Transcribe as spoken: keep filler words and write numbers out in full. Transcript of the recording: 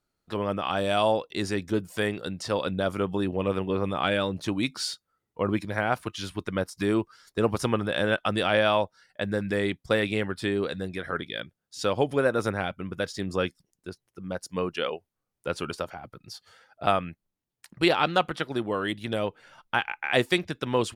going on the I L is a good thing until inevitably one of them goes on the I L in two weeks or a week and a half, which is what the Mets do. They don't put someone on the on the I L and then they play a game or two and then get hurt again. So hopefully that doesn't happen, but that seems like this, the Mets mojo, that sort of stuff happens. Um, but yeah, I'm not particularly worried. You know, I, I think that the most